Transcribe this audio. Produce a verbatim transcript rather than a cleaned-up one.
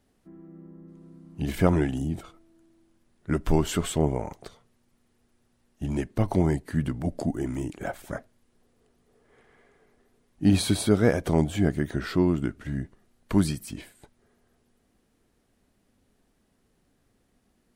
Il ferme le livre, le pose sur son ventre. Il n'est pas convaincu de beaucoup aimer la fin. Il se serait attendu à quelque chose de plus positif.